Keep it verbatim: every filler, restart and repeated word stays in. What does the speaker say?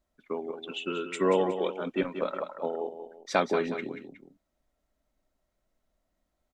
说过，就是猪肉裹上淀粉，然后下锅一煮。